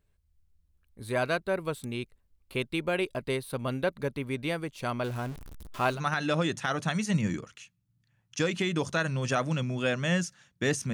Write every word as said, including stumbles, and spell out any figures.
ਜ਼ਿਆਦਾਤਰ ਵਸਨੀਕ ਖੇਤੀਬਾੜੀ ਅਤੇ ਸਬੰਧਤ ਗਤੀਵਿਧੀਆਂ ਵਿੱਚ ਸ਼ਾਮਲ ਹਨ। از محله‌های تر و تمیز نیویورک، جایی که یک دختر نوجوان مو قرمز به اسم